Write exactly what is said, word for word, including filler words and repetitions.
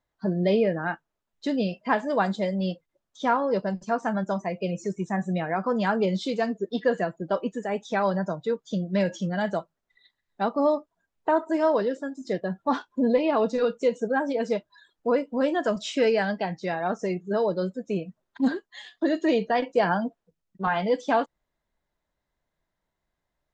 很累的啊。就你它是完全你跳有可能跳三分钟才给你休息三十秒，然后你要连续这样子一个小时都一直在跳的那种，就停没有停的那种。然后过后到最后我就甚至觉得哇很累啊，我觉得我坚持不下去，而且我会我会那种缺氧的感觉啊。然后所以之后我都自己我就自己在家买那个跳